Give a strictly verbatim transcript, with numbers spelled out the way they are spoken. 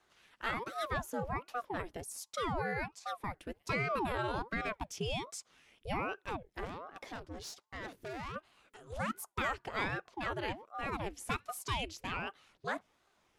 And you've also worked with Martha Stewart, you've worked with Domino, Bon Appetit, you're an accomplished author. Let's back up, now that I've, now that I've set the stage there, let